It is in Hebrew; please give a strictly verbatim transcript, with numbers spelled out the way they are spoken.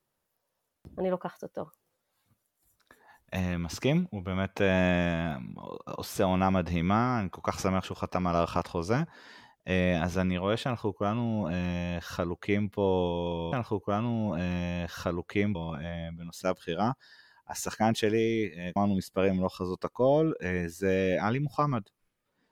אני לוקחת אותו. מסכים, הוא באמת עושה עונה מדהימה, אני כל כך שמח שהוא חתם על הארכת חוזה, אז אני רואה שאנחנו כולנו חלוקים פה, אנחנו כולנו חלוקים פה בנושא הבחירה. השחקן שלי, אמרנו מספרים לא חזות הכל, זה עלי מוחמד.